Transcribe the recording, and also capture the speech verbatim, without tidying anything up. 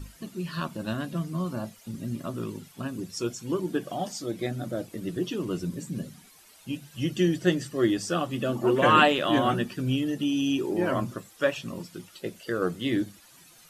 I think we have that, and I don't know that in any other language. So it's a little bit also, again, about individualism, isn't it? You you do things for yourself. You don't rely okay. on yeah. a community or yeah. on professionals to take care of you.